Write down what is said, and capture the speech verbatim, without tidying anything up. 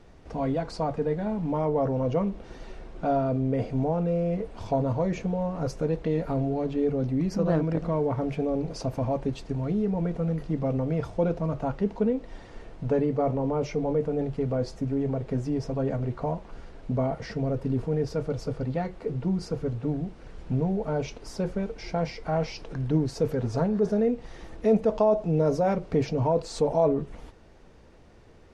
تا یک ساعت دیگه ما و رونا جان مهمان خانه های شما از طریق امواج رادیویی صدای امریکا و همچنان صفحات اجتماعی ما میتونین که برنامه خودتان را تعقیب کنین. در این برنامه شما میتونین که با استودیوی مرکزی صدای امریکا با شماره تلفن صفر صفر یک دو صفر دو نه هشت صفر شش هشت دو صفر زنگ بزنین. انتقاد، نظر، پیشنهاد، سوال